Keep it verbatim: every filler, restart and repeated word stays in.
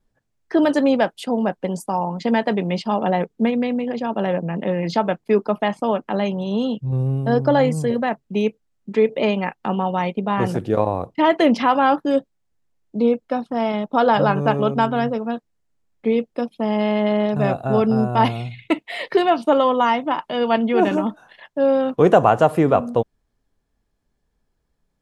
คือมันจะมีแบบชงแบบเป็นซองใช่ไหมแต่บิ่มไม่ชอบอะไรไม่ไม่ไม่ค่อยชอบอะไรแบบนั้นเออชอบแบบฟิลกาแฟสดอะไรอย่างนี้อืเออก็เลยซื้อแบมบดริปดริปเองอ่ะเอามาไว้ที่บ้านแบบโอ้สุดยอดใช่ตื่นเช้ามาก็คือดริปกาแฟพอหลังเหลังจากรดออน้ำตอนนั้นเสร็จก็ดริปกาแฟอ่าแบบอ่าวนอ่า ไปคือแบบสโลว์ไลฟ์อะเออวันหยุดอะเนาะเออ เฮ้ยแต่บาสจะฟีลแบบตรง